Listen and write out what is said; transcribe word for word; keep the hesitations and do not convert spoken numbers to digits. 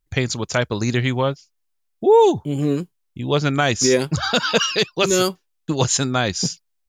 paints what type of leader he was. Woo! Mm-hmm. He wasn't nice. Yeah. it wasn't, no. It wasn't nice.